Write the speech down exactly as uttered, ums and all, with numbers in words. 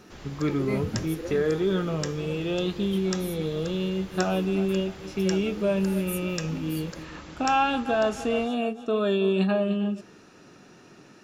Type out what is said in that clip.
गुरुओं की चरणों में रहिए, थाली अच्छी बनेगी। कागा से तोय हंस